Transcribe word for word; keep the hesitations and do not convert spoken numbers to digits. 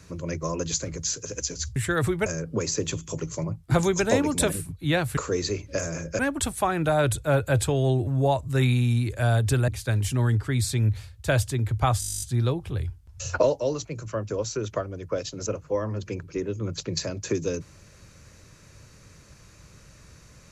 Donegal. I just think it's it's it's sure. Have we been uh, wastage of public funding? Have we been able to? F- yeah, for, crazy. Uh, been able to find out uh, at all what the uh, delay extension or increasing testing capacity locally? All, all that's been confirmed to us as parliamentary question is that a form has been completed and it's been sent to the